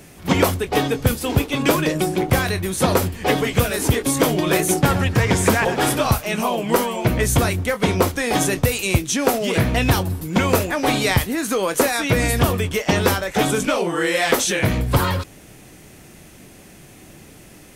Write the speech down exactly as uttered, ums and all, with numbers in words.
We off to get the pimp so we can do this. We gotta do something if we gonna skip school. It's every day is Saturday. Oh, we start in homeroom. It's like every month is a day in June. Yeah. And now noon, and we at his door tapping. See, we slowly getting louder cause there's no reaction.